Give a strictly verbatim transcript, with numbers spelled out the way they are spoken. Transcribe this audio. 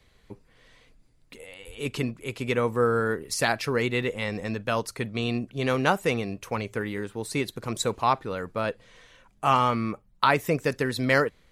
it can it could get oversaturated, and, and the belts could mean, you know, nothing in twenty, thirty years. We'll see. It's become so popular. But um, I think that there's merit